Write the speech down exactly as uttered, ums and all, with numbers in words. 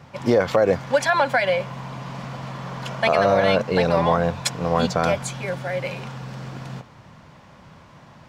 Yeah, Friday. What time on Friday? Like in the morning? Uh, yeah, like in the morning. In the morning he time. He gets here Friday.